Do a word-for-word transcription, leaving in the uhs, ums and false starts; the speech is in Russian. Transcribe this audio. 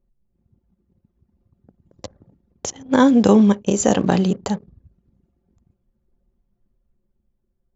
цена дома из арболита